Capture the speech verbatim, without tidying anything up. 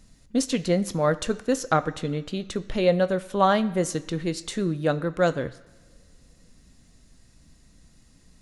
Mister Dinsmore took this opportunity to pay another flying visit to his two younger brothers.